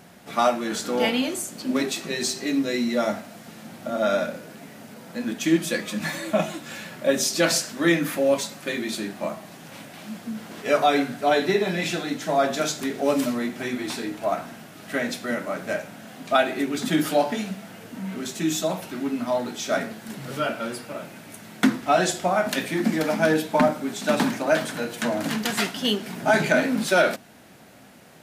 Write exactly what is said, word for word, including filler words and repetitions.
hardware store, Denny's, which is in the uh, uh, in the tube section. It's just reinforced P V C pipe. I, I did initially try just the ordinary P V C pipe, transparent like that, but it was too floppy, it was too soft, it wouldn't hold its shape. What about hose pipe? Hose pipe, if you can get a hose pipe which doesn't collapse, that's fine. It doesn't kink. Okay, so